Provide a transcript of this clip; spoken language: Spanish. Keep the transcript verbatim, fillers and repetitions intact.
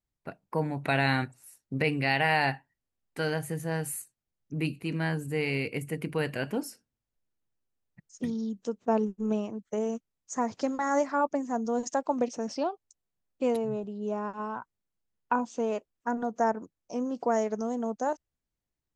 pa- como para vengar a todas esas víctimas de este tipo de tratos. Sí, totalmente. ¿Sabes qué me ha dejado pensando esta conversación? Que debería hacer, anotar en mi cuaderno de notas